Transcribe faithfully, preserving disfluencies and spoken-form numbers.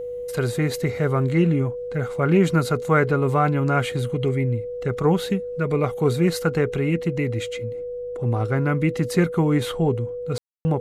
Star zvestih Evangeliju ter hvaležna za tvoje delovanje v naši zgodovini, te prosi, da bo lahko zvesta te prijeti dediščini. Pomagaj nam biti cerkev v izhodu, da